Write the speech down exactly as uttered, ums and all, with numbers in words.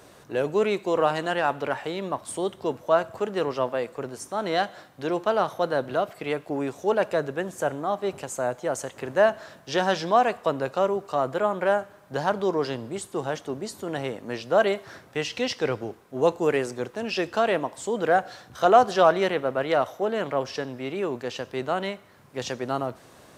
لگوری کو راهنر عبدالرحیم مقصود کو بخواه کرد روجاوای کردستانیه دروپلا خود بلاف کریه کوی خوله کد بن سرناف کسایتی اثر کرده جهجمارک قندکار و کادران را ده هر دو روژن بیست و هشت و بیست و نه مجداری پیشکش کربو وکو ریزگرتن جکار مقصود را خلات جالی ریببریا خولین روشنبیری و گشپیدان گشپیدان